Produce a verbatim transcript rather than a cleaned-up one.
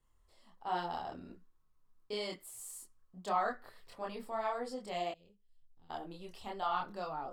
Um, it's dark twenty-four hours a day. Um, you cannot go